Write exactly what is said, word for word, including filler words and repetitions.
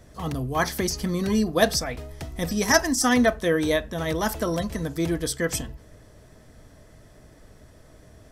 on the Watch Face community website. And if you haven't signed up there yet, then I left a link in the video description.